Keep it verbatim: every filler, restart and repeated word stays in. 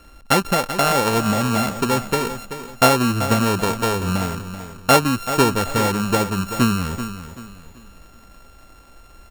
I tell all old men not to their face, all these venerable old men, all these silver-haired and reverend seniors.